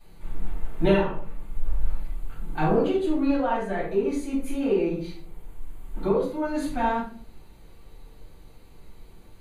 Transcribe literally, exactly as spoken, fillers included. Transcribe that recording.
Now, I want you to realize that A C T H goes through this path